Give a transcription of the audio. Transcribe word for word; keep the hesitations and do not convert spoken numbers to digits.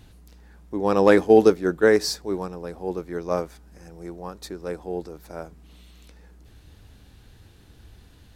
We want to lay hold of your grace. We want to lay hold of your love. And we want to lay hold of uh,